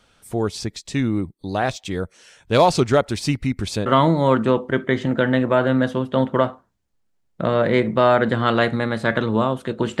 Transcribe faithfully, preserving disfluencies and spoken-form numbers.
four six two last year. They also dropped their C P percent. और जो preparation करने के बाद मैं सोचता हूँ थोड़ा एक बार जहाँ लाइफ में मैं सेटल हुआ उसके कुछ